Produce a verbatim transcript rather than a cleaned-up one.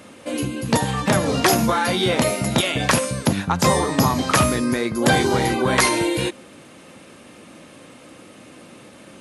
Yeah, I told him I'm coming, make way, way, way.